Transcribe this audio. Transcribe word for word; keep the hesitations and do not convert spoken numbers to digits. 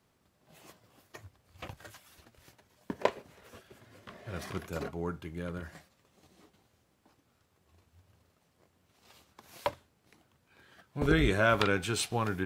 Gotta put that board together. Well, there you have it. I just wanted to